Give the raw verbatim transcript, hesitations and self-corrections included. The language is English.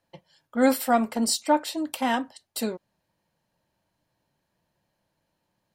grew from construction camp to